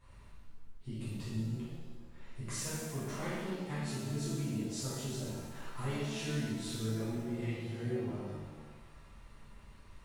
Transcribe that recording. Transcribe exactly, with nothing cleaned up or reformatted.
He continued, except for trifling acts of disobedience such as that, I assure you, sir, that we behave very well.